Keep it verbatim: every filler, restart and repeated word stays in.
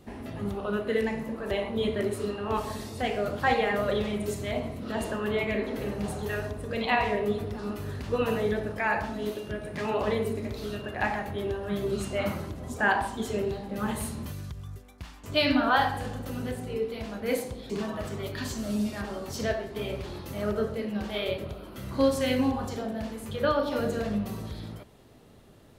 あの踊ってるとこで見えたりするのも最後ファイヤーをイメージしてラスト盛り上がる曲なんですけど、そこに合うようにあのゴムの色とかこういうところとかもオレンジとか黄色とか赤っていうのをメインにしてした衣装になってます。テーマはずっと友達というテーマです。自分たちで歌詞の意味などを調べて踊ってるので、構成ももちろんなんですけど表情にも